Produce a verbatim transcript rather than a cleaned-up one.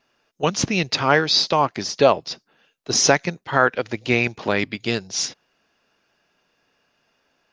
Once the entire stock is dealt, the second part of the gameplay begins.